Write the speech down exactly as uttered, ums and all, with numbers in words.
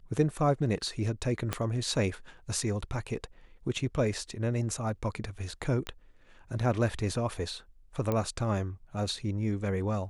Within five minutes he had taken from his safe a sealed packet, which he placed in an inside pocket of his coat, and had left his office, for the last time, as he knew very well.